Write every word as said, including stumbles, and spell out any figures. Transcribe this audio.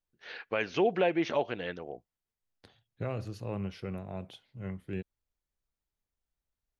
Weil so bleibe ich auch in Erinnerung. Ja, es ist auch eine schöne Art irgendwie.